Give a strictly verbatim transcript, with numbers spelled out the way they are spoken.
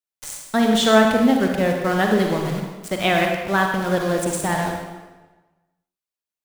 "I am sure I could never care for an ugly woman," said Eric, laughing a little as he sat up.